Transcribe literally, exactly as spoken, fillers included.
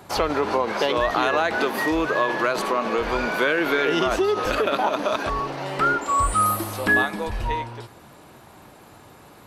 Restaurant Rupung, thank so you. I like the food of Restaurant Rupung very, very much. So mango cake.